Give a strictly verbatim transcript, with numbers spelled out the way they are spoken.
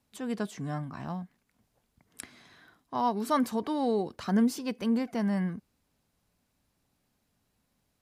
쪽이 더 중요한가요? 아, 우선 저도 단 음식이 땡길 때는